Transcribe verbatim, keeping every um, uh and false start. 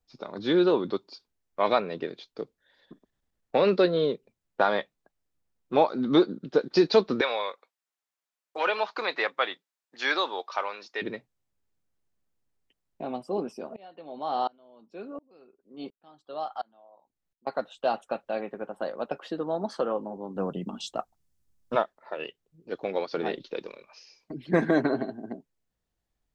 ちょっと柔道部どっちわかんないけど、ちょっと、本当にダメ。もう、ぶ、ちょ、ちょっとでも、俺も含めてやっぱり柔道部を軽んじてるね。いや、まあそうですよ。いや、でもまあ、あの、柔道部に関しては、あの、バカとして扱ってあげてください。私どももそれを望んでおりました。な、はい。じゃあ今後もそれでいきたいと思います。はい